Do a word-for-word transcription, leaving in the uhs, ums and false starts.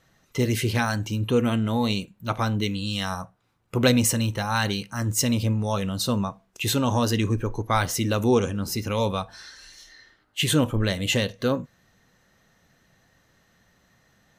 terrificanti intorno a noi, la pandemia, problemi sanitari, anziani che muoiono, insomma, ci sono cose di cui preoccuparsi, il lavoro che non si trova, ci sono problemi, certo.